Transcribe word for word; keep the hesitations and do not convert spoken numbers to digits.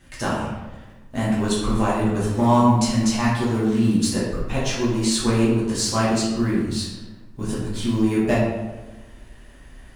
and was provided with long tentacular leaves that perpetually swayed with the slightest breeze, with a peculiar bend.